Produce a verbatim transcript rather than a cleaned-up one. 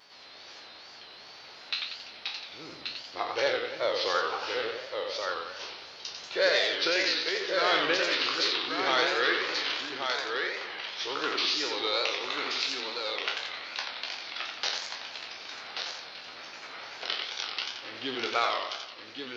Not bad. Oh, sorry. Oh, sorry. Okay, it takes eight to nine minutes to rehydrate. Rehydrate. So we're going to seal it up. We're going to seal it up. And give it about. And give it